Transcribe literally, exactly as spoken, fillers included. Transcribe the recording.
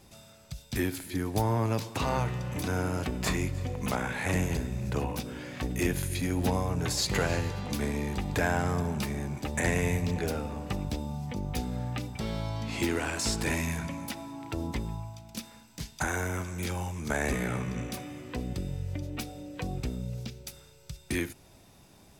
If you want a partner, take my hand, or if you want to strike me down in anger, here I stand, I'm your man. If